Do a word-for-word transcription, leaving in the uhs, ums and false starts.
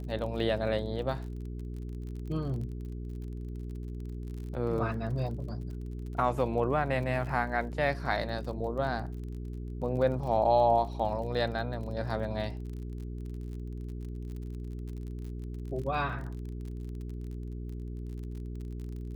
ในโรงเรียนอะไรอย่างงี้เปล่า? อืม เอประมาณอ นั้น ไม่งั้นประมาณนั้น เอาสมมุติว่าในแนวทางการแก้ไขเนี่ย สมมุติว่ามึงเป็นผอ. ของโรงเรียนนั้นเนี่ย มึงจะทำยังไง? กูว่า